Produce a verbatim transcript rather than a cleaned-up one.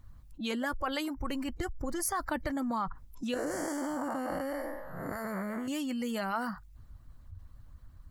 எல்லா பல்லையும் புடுங்கிட்டு புதுசா கட்டணுமா? ஏ இல்லையா?